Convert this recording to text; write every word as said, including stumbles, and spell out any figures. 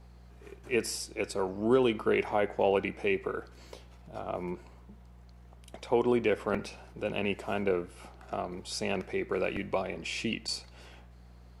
it's it's a really great high quality paper, um, totally different than any kind of um, sandpaper that you'd buy in sheets.